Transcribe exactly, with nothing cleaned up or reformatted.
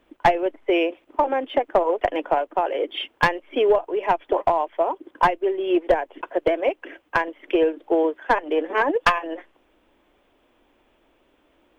I would say come and check out Technical College and see what we have to offer. I believe that academic and skills goes hand in hand, and